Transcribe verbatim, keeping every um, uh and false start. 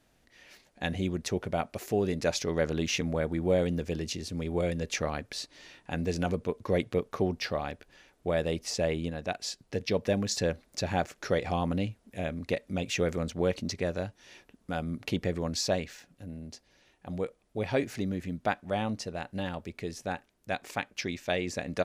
And he would talk about before the Industrial Revolution, where we were in the villages and we were in the tribes. And there's another book, great book called Tribe, where they say, you know, that's the job then was to to have create harmony, um, get make sure everyone's working together, um, keep everyone safe, and and we're we're hopefully moving back round to that now, because that that factory phase, that industrial